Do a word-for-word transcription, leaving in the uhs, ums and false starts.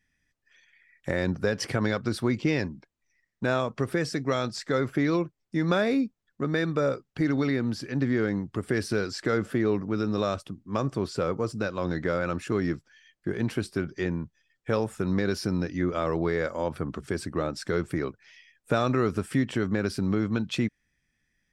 And that's coming up this weekend. Now, Professor Grant Schofield, you may remember Peter Williams interviewing Professor Schofield within the last month or so. It wasn't that long ago, and I'm sure you've, if you're interested in health and medicine, that you are aware of him, Professor Grant Schofield, founder of the Future of Medicine movement, chief